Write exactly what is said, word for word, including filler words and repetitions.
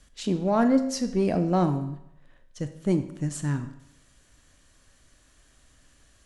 She wanted to be alone to think this out.